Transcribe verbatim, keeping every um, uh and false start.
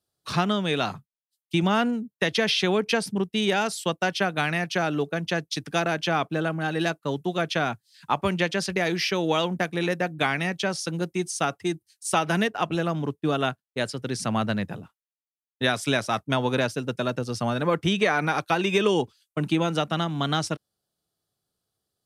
खाणं मेला. किमान त्याच्या शेवटच्या स्मृती या स्वतःच्या गाण्याच्या, लोकांच्या चित्काराच्या, आपल्याला मिळालेल्या कौतुकाच्या, आपण ज्याच्यासाठी आयुष्य वळवून टाकलेल्या त्या गाण्याच्या संगतीत, साथीत, साधनेत आपल्याला मृत्यू आला, याचं तरी समाधान आहे त्याला. म्हणजे असल्यास आत्म्या वगैरे असेल तर त्याला त्याचं समाधान आहे. ठीक आहे, अकाली गेलो, पण किमान जाताना मनासारखं